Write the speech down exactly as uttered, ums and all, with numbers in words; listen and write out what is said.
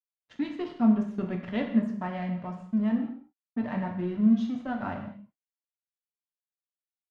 Schließlich kommt es zur Begräbnisfeier in Bosnien mit einer wilden Schießerei.